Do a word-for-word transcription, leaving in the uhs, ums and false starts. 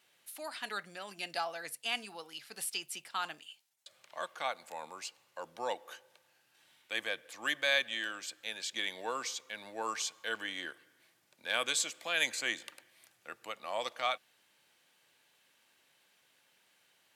four hundred million dollars annually for the state's economy. Our cotton farmers are broke. They've had three bad years, and it's getting worse and worse every year. Now this is planting season. They're putting all the cotton